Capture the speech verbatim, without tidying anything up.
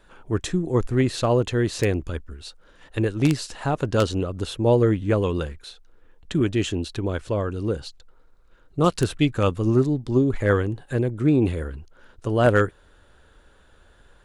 were two or three solitary sandpipers, and at least half a dozen of the smaller yellowlegs, two additions to my Florida list, not to speak of a little blue heron and a green heron, the latter